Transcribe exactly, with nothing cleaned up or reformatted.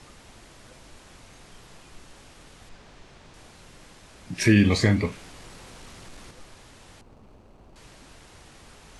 Sí, lo siento.